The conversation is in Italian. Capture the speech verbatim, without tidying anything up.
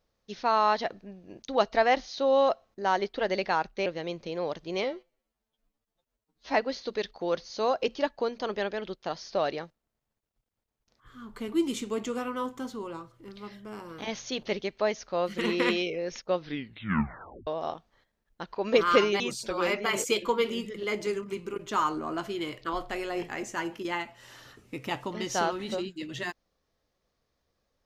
ti fa, cioè, mh, tu attraverso la lettura delle carte, ovviamente in ordine, fai questo percorso e ti raccontano piano piano tutta la storia. Ah, ok, quindi ci puoi giocare una volta sola. E vabbè. Eh sì, perché poi scopri, scopri oh, a commettere Ah, il beh, delitto giusto. Eh, beh, così. sì, è come di leggere un libro giallo. Alla fine, una volta che l'hai- hai- sai chi è che che ha commesso Esatto. l'omicidio, cioè